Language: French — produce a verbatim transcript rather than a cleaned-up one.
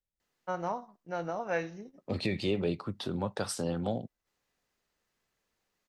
Non, non, non, non, vas-y. Ok, ok, bah écoute, moi personnellement,